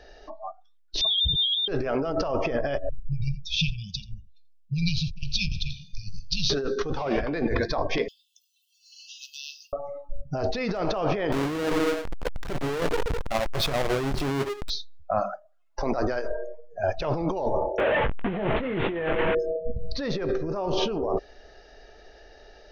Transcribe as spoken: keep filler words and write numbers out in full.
这两张照片，哎，这是葡萄园的那个照片。啊，这张照片里面特别啊，我想我已经啊同大家呃交通过了。你看这些这些葡萄树啊，